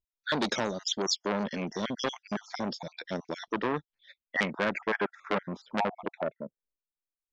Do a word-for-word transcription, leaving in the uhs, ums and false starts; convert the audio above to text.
Randy Collins was born in Glanville, Newfoundland and Labrador, and graduated from Smallwood Academy.